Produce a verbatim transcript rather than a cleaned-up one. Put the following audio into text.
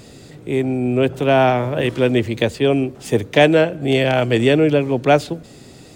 en nuestra planificación cercana ni a mediano y largo plazo.